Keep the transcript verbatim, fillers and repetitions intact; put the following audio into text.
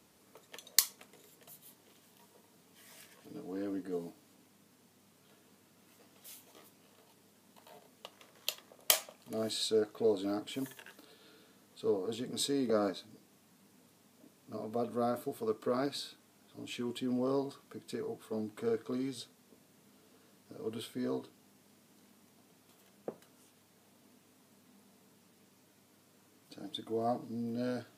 And away we go. Nice uh, closing action. So as you can see guys, not a bad rifle for the price. It's on Shooting World, picked it up from Kirklees at Huddersfield. Time to go out and uh,